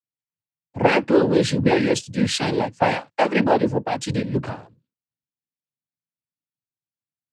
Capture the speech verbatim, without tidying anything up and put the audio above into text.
After we should be used to shine like fire, everybody for party in the car.